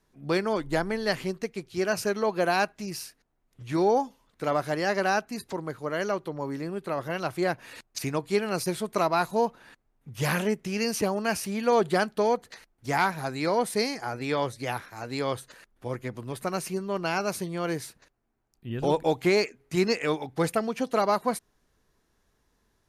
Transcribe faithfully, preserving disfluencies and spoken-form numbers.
Bueno, llámenle a gente que quiera hacerlo gratis. Yo trabajaría gratis por mejorar el automovilismo y trabajar en la F I A. Si no quieren hacer su trabajo, ya retírense a un asilo, Jean Todt. Ya, adiós, ¿eh? Adiós, ya, adiós. Porque pues no están haciendo nada, señores. ¿Y o, que... o que tiene, o, cuesta mucho trabajo